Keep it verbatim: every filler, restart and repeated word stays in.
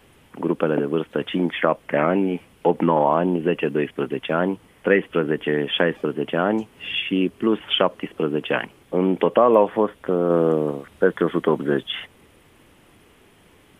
grupele de vârstă cinci șapte ani, opt nouă ani, zece doisprezece ani, treisprezece șaisprezece ani și plus șaptesprezece ani. În total au fost uh, peste o sută optzeci.